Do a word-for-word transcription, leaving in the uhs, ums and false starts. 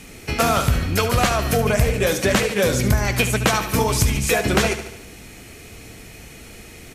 Uh, no love for the haters, the haters, man, cause I got floor seats at the lake.